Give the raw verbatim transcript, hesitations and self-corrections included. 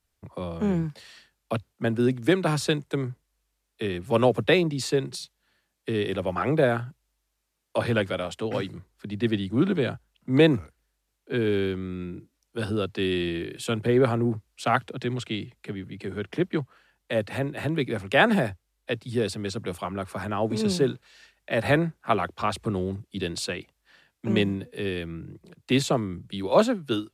Og, mm. og man ved ikke, hvem der har sendt dem, øh, hvornår på dagen de er sendt, øh, eller hvor mange der er, og heller ikke, hvad der står i dem, fordi det vil de ikke udlevere. Men, øh, hvad hedder det, Søren Pape har nu sagt, og det måske, kan vi, vi kan høre et klip jo, at han, han vil i hvert fald gerne have, at de her sms'er bliver fremlagt, for han afviser mm. selv, at han har lagt pres på nogen i den sag. Mm. Men øh, det, som vi jo også ved